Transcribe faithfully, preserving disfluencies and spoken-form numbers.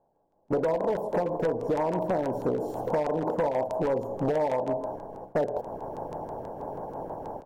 The daughter of sculptor John Francis Thorncroft was born at